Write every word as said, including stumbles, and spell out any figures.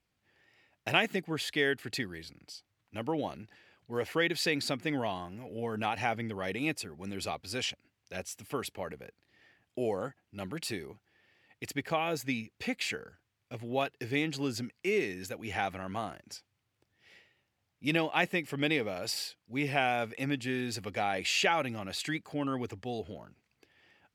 And I think we're scared for two reasons. Number one, we're afraid of saying something wrong or not having the right answer when there's opposition. That's the first part of it. Or, number two, it's because the picture of what evangelism is that we have in our minds. You know, I think for many of us, we have images of a guy shouting on a street corner with a bullhorn,